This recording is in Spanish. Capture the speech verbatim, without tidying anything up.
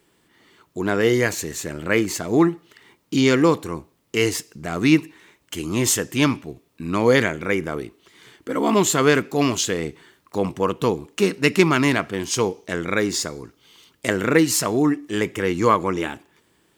Una de ellas es el rey Saúl y el otro es David, que en ese tiempo no era el rey David. Pero vamos a ver cómo se comportó, qué, de qué manera pensó el rey Saúl. El rey Saúl le creyó a Goliat.